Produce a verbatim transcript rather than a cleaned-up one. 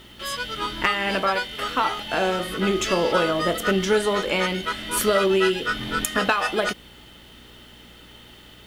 and about a cup of neutral oil that's been drizzled in slowly, about like